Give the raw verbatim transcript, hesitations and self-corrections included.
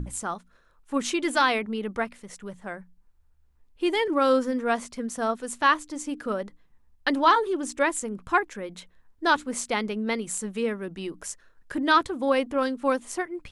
myself, for she desired me to breakfast with her. He then rose and dressed himself as fast as he could, and while he was dressing, Partridge, notwithstanding many severe rebukes, could not avoid throwing forth certain